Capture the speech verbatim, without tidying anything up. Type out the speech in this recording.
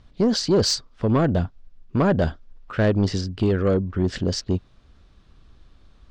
Yes, yes, for murder. Murder, cried Missus Gilroy breathlessly.